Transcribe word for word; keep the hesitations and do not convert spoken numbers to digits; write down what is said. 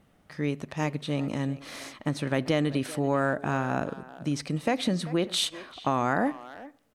create the packaging and, and sort of identity for uh, these confections, which are